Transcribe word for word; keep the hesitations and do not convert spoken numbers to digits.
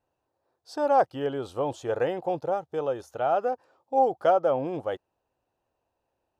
Será que eles vão se reencontrar pela estrada ou cada um vai